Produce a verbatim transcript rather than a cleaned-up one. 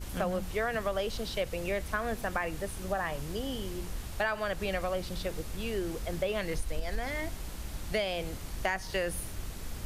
So mm-hmm. if you're in a relationship and you're telling somebody this is what I need, but I want to be in a relationship with you, and they understand that, then that's just